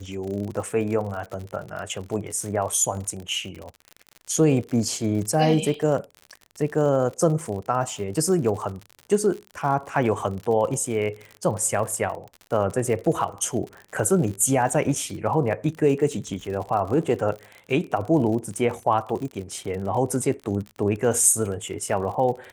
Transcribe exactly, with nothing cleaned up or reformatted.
油的费用啊等等啊，全部也是要算进去哦。所以比起在这个这个政府大学，就是有很就是它它有很多一些这种小小的这些不好处，可是你加在一起，然后你要一个一个去解决的话，我就觉得，诶，倒不如直接花多一点钱，然后直接读读一个私人学校，然后